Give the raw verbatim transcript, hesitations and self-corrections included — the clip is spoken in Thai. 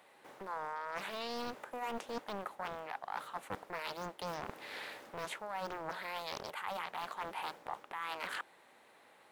หมอให้เพื่อนที่เป็นคนแบบว่าเขาฝึกมาจริงๆมาช่วยดูให้อันนี้ถ้าอยากได้คอนแทคบอกได้นะคะ